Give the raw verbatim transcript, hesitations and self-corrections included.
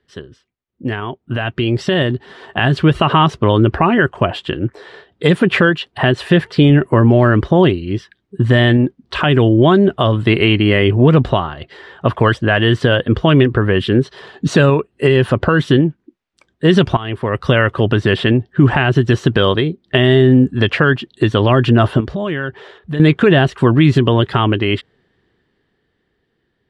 Now, that being said, as with the hospital in the prior question, if a church has fifteen or more employees, then Title one of the A D A would apply. Of course, that is uh, employment provisions. So if a person is applying for a clerical position who has a disability and the church is a large enough employer, then they could ask for reasonable accommodation.